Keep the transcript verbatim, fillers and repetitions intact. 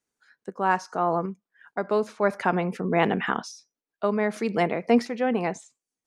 The Glass Golem, are both forthcoming from Random House. Omer Friedlander, thanks for joining us.